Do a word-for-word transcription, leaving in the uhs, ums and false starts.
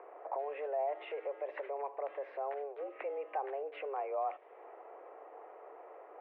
Com o Gillette eu percebi uma proteção infinitamente maior.